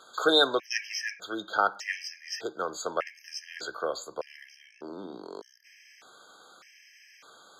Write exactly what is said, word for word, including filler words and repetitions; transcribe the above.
Crean looked like he's had three cocktails and he's hitting on somebody across the bar. Mm.